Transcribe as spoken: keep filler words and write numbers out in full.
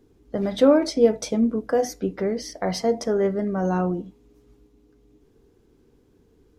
The majority of Timbuka speakers are said to live in Malawi.